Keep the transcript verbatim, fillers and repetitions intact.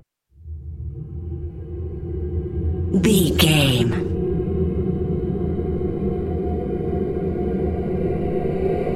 The game.